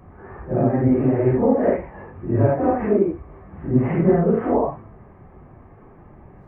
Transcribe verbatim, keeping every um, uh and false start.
Alors on a déclaré le contexte, les acteurs clés, les critères de choix.